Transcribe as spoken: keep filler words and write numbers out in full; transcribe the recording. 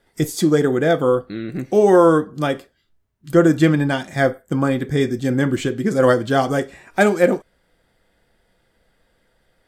it's too late or whatever. Mm-hmm. Or like go to the gym and not have the money to pay the gym membership because I don't have a job. Like I don't, I don't.